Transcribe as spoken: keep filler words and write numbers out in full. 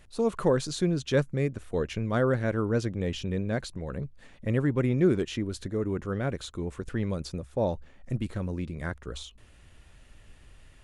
So of course, as soon as Jeff made the fortune, Myra had her resignation in next morning, and everybody knew that she was to go to a dramatic school for three months in the fall and become a leading actress.